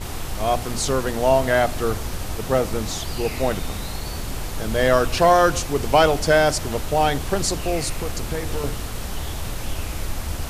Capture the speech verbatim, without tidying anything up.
often serving long after the presidents who appointed them. And they are charged with the vital task of applying principles put to paper